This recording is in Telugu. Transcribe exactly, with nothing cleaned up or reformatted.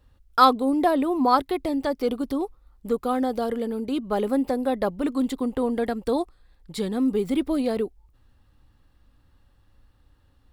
ఆ గూండాలు మార్కెట్టంతా తిరుగుతూ దుకాణదారుల నుండి బలవంతంగా డబ్బులు గుంజుకుంటూ ఉండడంతో జనం బెదిరిపోయారు.